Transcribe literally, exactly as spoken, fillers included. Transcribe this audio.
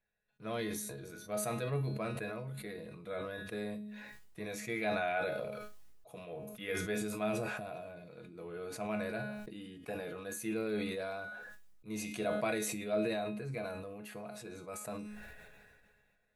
No, y es, es- es bastante preocupante, ¿no? Porque realmente tienes que ganar eh, como diez veces más, a- lo veo de esa manera, y tener un estilo de vida ni siquiera parecido al de antes, ganando mucho más. Es bastante.